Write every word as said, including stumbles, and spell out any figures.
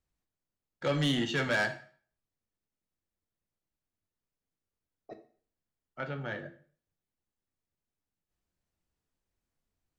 ก็มีใช่ไหมว่าทำไมอ่ะ